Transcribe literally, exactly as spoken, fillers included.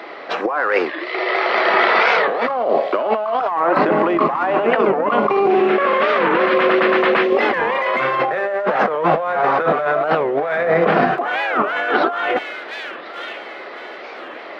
Wiring. Oh no, don't alarm, simply buy the component. It's somewhat the lemon away.